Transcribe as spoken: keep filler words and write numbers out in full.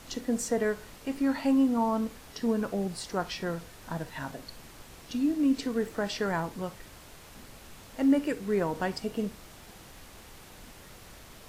to consider if you're hanging on to an old structure out of habit. Do you need to refresh your outlook? And make it real by taking